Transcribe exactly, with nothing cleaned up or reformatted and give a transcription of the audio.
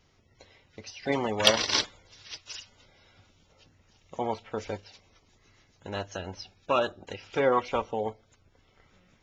extremely well. Almost perfect in that sense. But the Pharaoh Shuffle